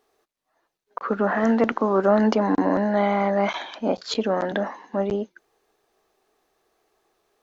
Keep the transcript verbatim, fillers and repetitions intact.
Ku ruhande rw'u Burundi mu ntara ya Kirundo muri